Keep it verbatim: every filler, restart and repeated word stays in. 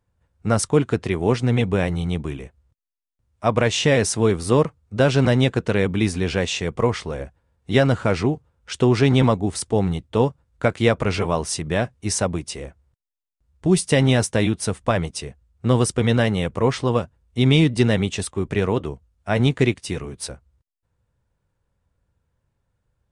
насколько тревожными бы они ни были. Обращая свой взор даже на некоторое близлежащее прошлое, я нахожу, что уже не могу вспомнить то, как я проживал себя и события. Пусть они остаются в памяти, но воспоминания прошлого имеют динамическую природу, они корректируются.